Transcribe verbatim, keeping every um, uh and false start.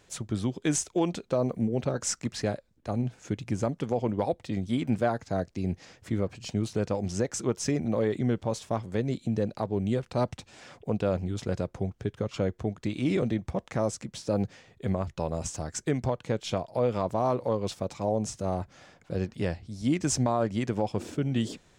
zu Besuch ist. Und dann montags gibt es ja dann für die gesamte Woche und überhaupt jeden Werktag den Fever Pitch Newsletter um sechs Uhr zehn in euer E-Mail-Postfach, wenn ihr ihn denn abonniert habt, unter newsletter punkt pitgottschalk punkt de, und den Podcast gibt es dann immer donnerstags im Podcatcher eurer Wahl, eures Vertrauens. Da werdet ihr jedes Mal, jede Woche fündig